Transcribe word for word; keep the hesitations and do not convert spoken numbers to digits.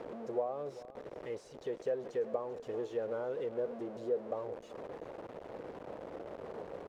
d'Oise, ainsi que quelques banques régionales émettent des billets de banque.